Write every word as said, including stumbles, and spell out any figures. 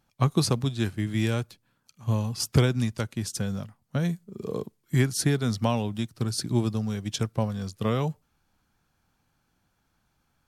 ako sa bude vyvíjať stredný taký scénar. Hej? Je si jeden z málo ľudí, ktorý si uvedomuje vyčerpávanie zdrojov